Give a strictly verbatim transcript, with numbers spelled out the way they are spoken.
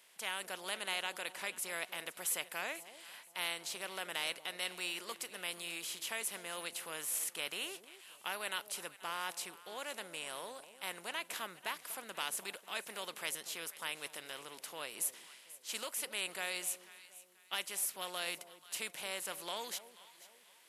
down, got a lemonade, I got a Coke Zero and a Prosecco, and she got a lemonade, and then we looked at the menu. She chose her meal, which was sketty. I went up to the bar to order the meal, and when I come back from the bar, so we'd opened all the presents, she was playing with them, the little toys, she looks at me and goes, I just swallowed two pairs of lol.